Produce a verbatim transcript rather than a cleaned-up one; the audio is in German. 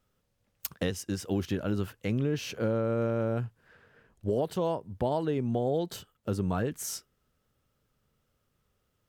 Es ist, oh, steht alles auf Englisch. Äh, Water, Barley Malt, also Malz.